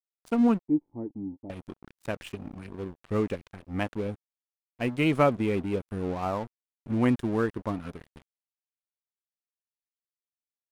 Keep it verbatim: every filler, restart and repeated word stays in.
Somewhat disheartened by the reception my little project had met with, I gave up the idea for a while and went to work upon other things.